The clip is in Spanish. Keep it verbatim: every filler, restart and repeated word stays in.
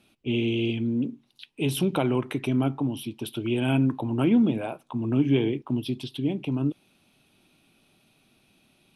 Eh, es un calor que quema como si te estuvieran, como no hay humedad, como no llueve, como si te estuvieran quemando.